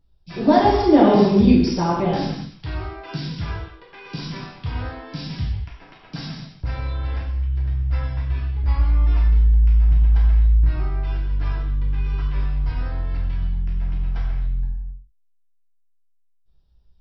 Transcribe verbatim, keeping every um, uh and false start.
Let us know when you stop in.